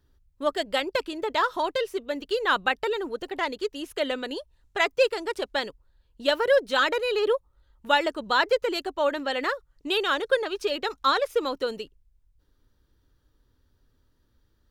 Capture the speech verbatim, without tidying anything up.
ఒక గంట కిందట హోటల్ సిబ్బందికి నా బట్టలను ఉతకటానికి తీసుకెళ్లమని ప్రత్యేకంగా చెప్పాను, ఎవరూ జాడనే లేరు! వాళ్లకు బాధ్యత లేకపోవడం వలన నేను అనుకున్నవి చేయటం ఆలస్యమవుతోంది.